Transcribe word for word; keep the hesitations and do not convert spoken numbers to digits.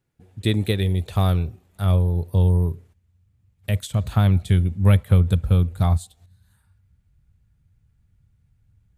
didn't get any time or, or extra time to record the podcast.